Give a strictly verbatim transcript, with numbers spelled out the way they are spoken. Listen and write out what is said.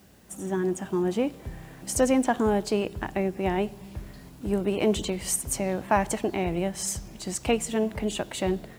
Design and technology. Studying technology at O B I, you'll be introduced to five different areas, which is catering, construction,